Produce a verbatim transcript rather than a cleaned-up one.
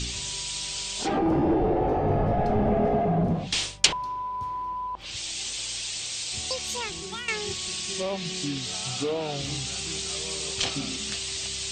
Something's down.